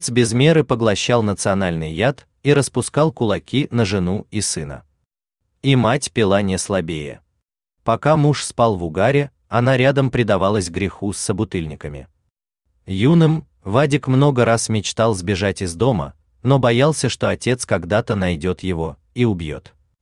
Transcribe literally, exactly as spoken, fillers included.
без меры поглощал национальный яд и распускал кулаки на жену и сына. И мать пила не слабее. Пока муж спал в угаре, она рядом предавалась греху с собутыльниками. Юным Вадик много раз мечтал сбежать из дома, но боялся, что отец когда-то найдет его и убьет.